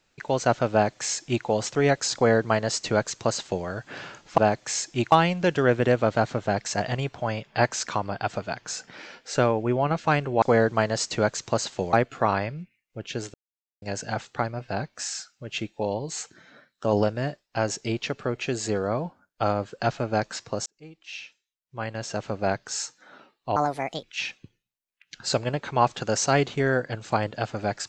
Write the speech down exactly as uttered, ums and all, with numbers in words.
equals f of x equals three x squared minus two x plus four. F of x equals, find the derivative of f of x at any point x comma f of x. So we want to find y squared minus two x plus four. Y prime, which is the as f prime of x, which equals the limit as h approaches zero of f of x plus h minus f of x all, all over h. So I'm going to come off to the side here and find f of x